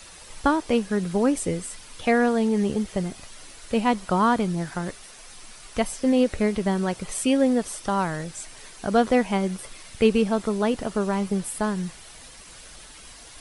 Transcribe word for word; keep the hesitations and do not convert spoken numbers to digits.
thought they heard voices caroling in the infinite. They had God in their hearts. Destiny appeared to them like a ceiling of stars. Above their heads they beheld the light of a rising sun.